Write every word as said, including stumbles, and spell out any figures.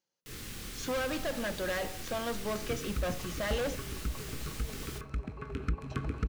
Su hábitat natural son los bosques y pastizales